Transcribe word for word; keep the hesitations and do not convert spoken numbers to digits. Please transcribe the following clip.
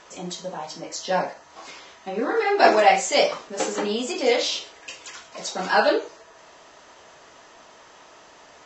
into the Vitamix jug. Now you remember what I said. This is an easy dish. It's from oven